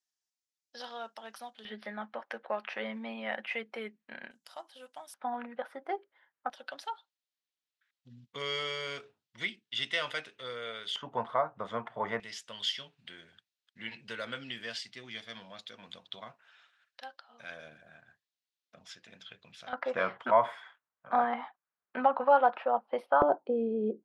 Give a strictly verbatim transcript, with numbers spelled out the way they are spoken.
Genre, heu, par exemple, je dis n'importe quoi, tu aimais, heu, tu étais, mmh, prof, je pense, dans l'université? Un truc comme ça? Mmh. Heu, oui, j'étais en fait, heu, sous contrat dans un projet d'extension de l'une de la même université où j'ai fait mon master, mon doctorat. D'accord. Heu, donc c'était un truc comme ça. OK. J'étais un prof, voilà. Ouais. Donc voilà, tu as fait ça et